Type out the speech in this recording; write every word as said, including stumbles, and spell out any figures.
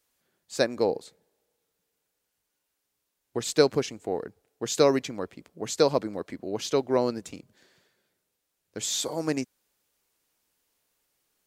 setting goals. We're still pushing forward. We're still reaching more people. We're still helping more people. We're still growing the team. There's so many